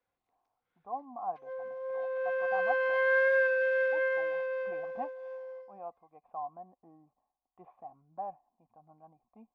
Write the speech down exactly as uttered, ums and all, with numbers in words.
De arbetar med språk fast på ett annat sätt. Och så blev det. Och jag tog examen i december nittonhundranittio.